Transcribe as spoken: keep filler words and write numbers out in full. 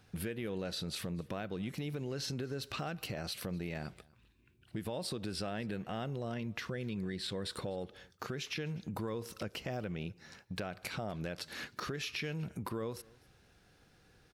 video lessons from the Bible. You can even listen to this podcast from the app. We've also designed an online training resource called Christian Growth Academy dot com. That's Christian Growth